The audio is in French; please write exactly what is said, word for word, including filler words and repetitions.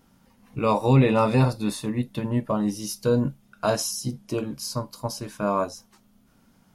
Leur rôle est l'inverse de celui tenu par les histones acétyltransférases.